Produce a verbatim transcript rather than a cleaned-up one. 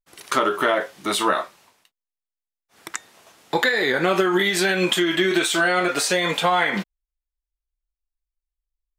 cut or crack the surround. Okay, another reason to do the surround at the same time.